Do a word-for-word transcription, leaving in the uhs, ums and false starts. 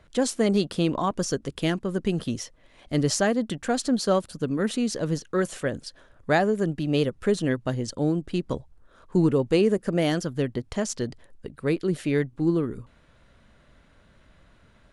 Just then he came opposite the camp of the Pinkies, and decided to trust himself to the mercies of his Earth friends, rather than be made a prisoner by his own people, who would obey the commands of their detested but greatly feared Boolaroo.